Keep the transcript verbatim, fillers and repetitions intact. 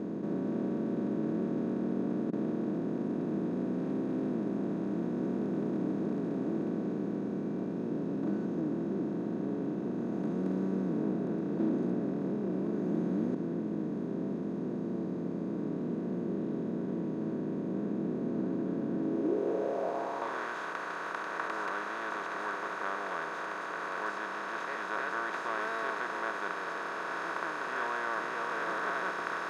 Or did you just use that very scientific method?